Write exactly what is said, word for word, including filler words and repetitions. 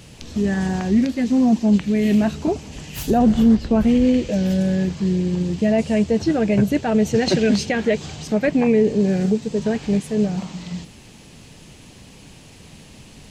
qui a eu l'occasion d'entendre jouer Marco lors d'une soirée euh, de gala caritative organisée par Mécénat Chirurgie Cardiaque. Puisqu'en fait, nous, le groupe Total Direct mécène